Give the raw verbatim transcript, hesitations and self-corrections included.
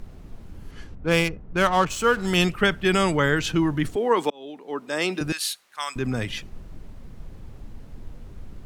They, there are certain men crept in unawares who were before of old ordained to this condemnation.